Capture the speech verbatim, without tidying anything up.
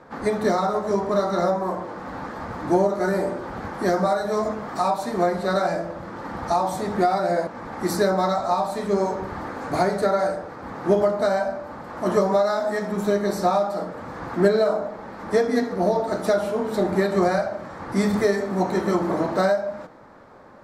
इन त्योहारों के ऊपर अगर हम गौर करें कि हमारे जो आपसी भाईचारा है, आपसी प्यार है, इससे हमारा आपसी जो भाईचारा है वो बढ़ता है और जो हमारा एक दूसरे के साथ मिलना, ये भी एक बहुत अच्छा शुभ संकेत जो है ईद के मौके के ऊपर होता है।